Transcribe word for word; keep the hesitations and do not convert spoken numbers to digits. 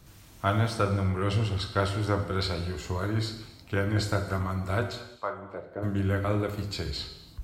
Han estat nombrosos els casos d'empreses i usuaris que han estat demandats per intercanvi il·legal de fitxers.